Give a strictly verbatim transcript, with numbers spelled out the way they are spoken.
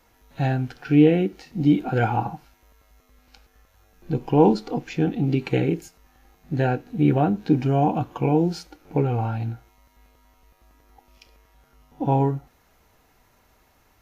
and create the other half. The closed option indicates that we want to draw a closed polyline. Or